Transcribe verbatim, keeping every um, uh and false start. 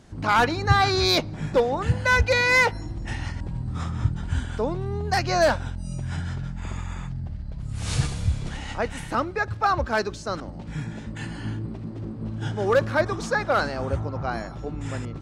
足りない。どんだけどんだけだよ。あいつ さんびゃくパーセント も解読したの。もう俺解読したいからね、俺この回ほんまに。